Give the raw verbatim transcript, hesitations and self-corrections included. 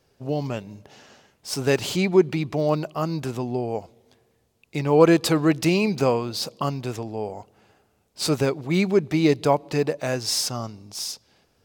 woman, so that he would be born under the law, in order to redeem those under the law, so that we would be adopted as sons.